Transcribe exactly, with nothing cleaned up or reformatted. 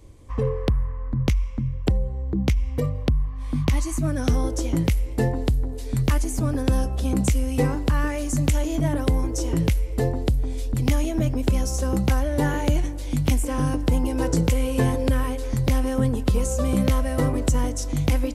I just wanna hold you. I just wanna look into your eyes and tell you that I want you. You know you make me feel so alive. Can't stop thinking about you day and night. Love it when you kiss me, love it when we touch. Every